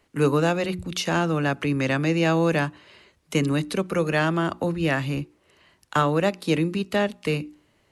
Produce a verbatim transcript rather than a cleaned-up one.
Luego de haber escuchado la primera media hora de nuestro programa o viaje, ahora quiero invitarte